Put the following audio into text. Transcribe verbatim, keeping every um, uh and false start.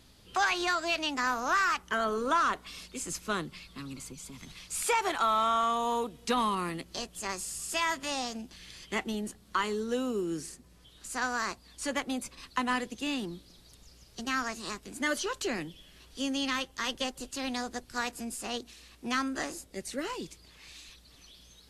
Boy, you're winning a lot. A lot. This is fun. Now I'm going to say seven. Seven! Oh, darn. It's a seven. That means I lose. So what? So that means I'm out of the game. And now what happens? Now it's your turn. You mean I, I get to turn over cards and say numbers? That's right.